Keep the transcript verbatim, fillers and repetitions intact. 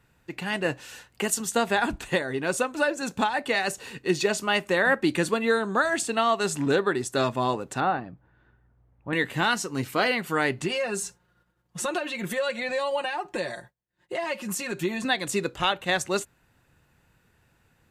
to kind of get some stuff out there. You know, sometimes this podcast is just my therapy, because when you're immersed in all this liberty stuff all the time, when you're constantly fighting for ideas, well, sometimes you can feel like you're the only one out there. Yeah, I can see the views and I can see the podcast list.